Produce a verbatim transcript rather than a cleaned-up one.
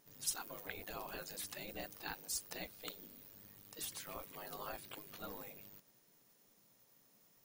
Saporito has stated that Steffi destroyed my life completely.